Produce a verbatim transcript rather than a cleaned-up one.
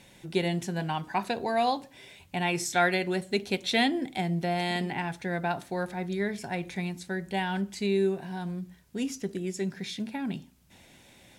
get into the nonprofit world. And I started with the kitchen. And then after about four or five years, I transferred down to um, least of these in Christian County.